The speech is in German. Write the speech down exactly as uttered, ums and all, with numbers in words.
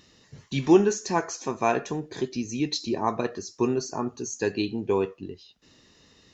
Die Bundestagsverwaltung kritisiert die Arbeit des Bundesamtes dagegen deutlich.